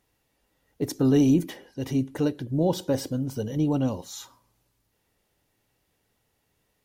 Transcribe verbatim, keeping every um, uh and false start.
It's believed that he collected more specimens than anyone else.